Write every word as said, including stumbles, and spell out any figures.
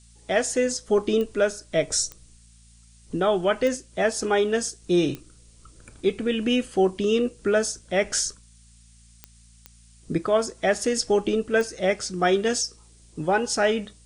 S is fourteen plus x. Now what is s minus a? It will be fourteen plus x, because s is fourteen plus x minus one side